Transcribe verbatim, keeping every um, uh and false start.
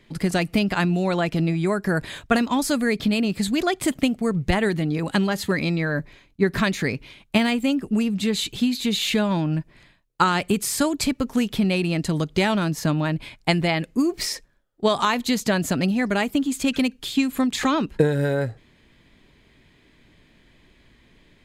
because I think I'm more like a New Yorker, but I'm also very Canadian because we like to think we're better than you unless we're in your your country. And I think we've just he's just shown uh, it's so typically Canadian to look down on someone and then, oops, well, I've just done something here. But I think he's taken a cue from Trump. Uh-huh.